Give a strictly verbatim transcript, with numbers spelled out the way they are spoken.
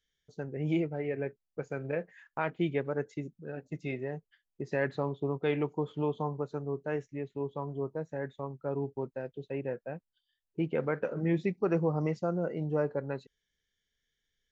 पसंद है ये भाई, अलग पसंद है। हाँ ठीक है, पर अच्छी अच्छी चीज है कि सैड सॉन्ग सुनो। कई लोग को स्लो सॉन्ग पसंद होता है, इसलिए स्लो सॉन्ग जो होता है सैड सॉन्ग का रूप होता है, तो सही रहता है। ठीक है, बट म्यूजिक को देखो हमेशा ना एंजॉय करना चाहिए।